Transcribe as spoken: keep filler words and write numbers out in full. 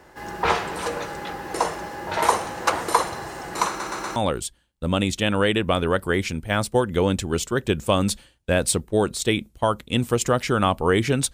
The monies generated by the Recreation Passport go into restricted funds that support state park infrastructure and operations.